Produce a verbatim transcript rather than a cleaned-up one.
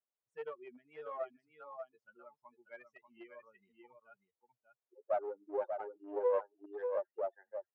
Cero, bienvenido, bienvenido, te saludan Juan Cucarese y Diego Rodríguez. ¿Cómo estás? ¿Cómo estás? ¿Qué tal? Buen día, buen día, buen día, gracias.